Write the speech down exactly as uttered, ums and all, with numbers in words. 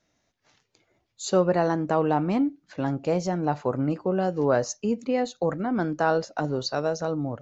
Sobre l'entaulament flanquegen la fornícula dues hídries ornamentals adossades al mur.